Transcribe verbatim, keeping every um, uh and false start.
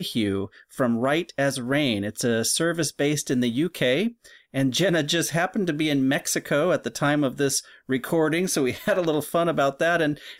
Hugh from Right as Rain. It's a service based in the U K, and Jenna just happened to be in Mexico at the time of this recording, so we had a little fun about that. And